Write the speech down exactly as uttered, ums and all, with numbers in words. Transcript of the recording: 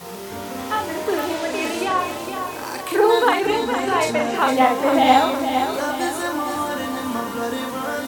อ่านหนังสือพิมพ์วันนี้หรือยังรู้ไหมรู้ไหมเป็นข่าวใหญ่ไปแล้ว